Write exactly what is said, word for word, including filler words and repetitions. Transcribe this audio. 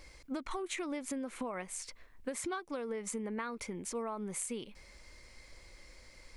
The poacher lives in the forest. The smuggler lives in the mountains or on the sea.